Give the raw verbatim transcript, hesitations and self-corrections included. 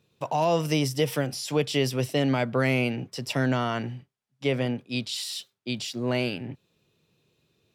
all of these different switches within my brain to turn on given each each lane.